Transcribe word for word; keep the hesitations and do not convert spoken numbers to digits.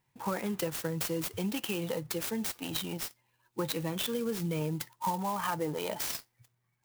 important differences indicated a different species, which eventually was named Homo habilis.